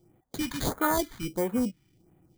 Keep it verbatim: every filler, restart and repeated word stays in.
to describe people who